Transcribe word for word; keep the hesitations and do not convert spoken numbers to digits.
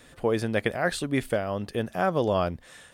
poison that can actually be found in Avalon.